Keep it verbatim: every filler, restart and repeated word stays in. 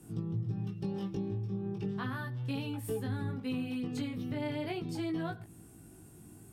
Há quem sambe diferente no